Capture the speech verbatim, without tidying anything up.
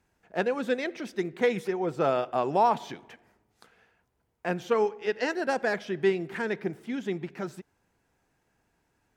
And it was an interesting case. It was a, a lawsuit. And so it ended up actually being kind of confusing because the